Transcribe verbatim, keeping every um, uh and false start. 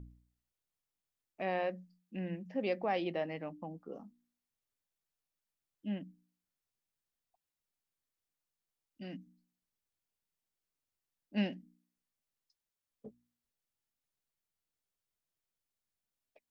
呃嗯，特别怪异的那种风格。嗯嗯嗯。